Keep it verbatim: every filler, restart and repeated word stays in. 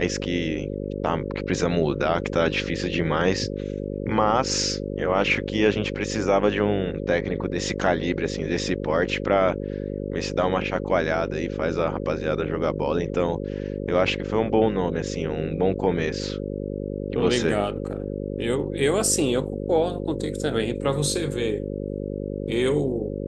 que, tá, que precisa mudar, que tá difícil demais. Mas eu acho que a gente precisava de um técnico desse calibre, assim, desse porte, pra ver se dá uma chacoalhada e faz a rapaziada jogar bola. Então, eu acho que foi um bom nome, assim, um bom começo. E você? Obrigado, cara. Eu, eu, assim, eu concordo contigo também. Pra você ver, eu